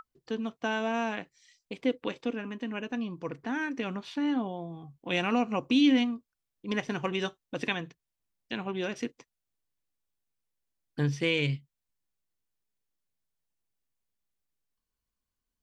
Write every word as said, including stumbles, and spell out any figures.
Entonces no estaba, este puesto realmente no era tan importante, o no sé, o, o ya no lo, lo piden. Y mira, se nos olvidó, básicamente. Se nos olvidó decirte. Entonces,